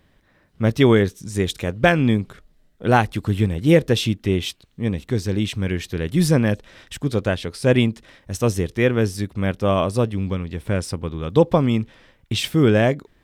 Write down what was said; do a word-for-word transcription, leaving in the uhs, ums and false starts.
Mert jó érzést kelt bennünk, látjuk, hogy jön egy értesítést, jön egy közeli ismerőstől egy üzenet, és kutatások szerint ezt azért érvezzük, mert az agyunkban ugye felszabadul a dopamin, és főleg